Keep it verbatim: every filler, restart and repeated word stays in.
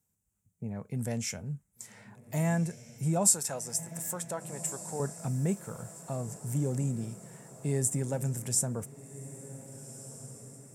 you know, invention. And he also tells us that the first document to record a maker of violini is the eleventh of December,